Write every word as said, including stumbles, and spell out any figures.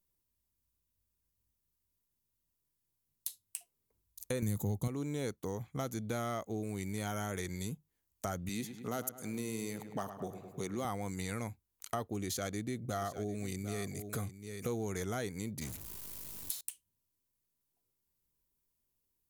Ẹnì kọ̀ọ̀kan ló ní ẹ̀tọ́ láti dá ohun ìní ara rẹ̀ ní tàbí láti ní i papọ̀ pẹ̀lú àwọn mìíràn. A kò lè ṣàdédé gba ohun ìní ẹnìkan lọ́wọ́ rẹ̀ láì nídìí.